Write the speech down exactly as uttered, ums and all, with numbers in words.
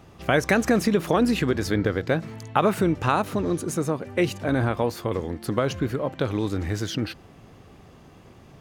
Ich weiß, ganz, ganz viele freuen sich über das Winterwetter, aber für ein paar von uns ist das auch echt eine Herausforderung, zum Beispiel für Obdachlose in hessischen Städten.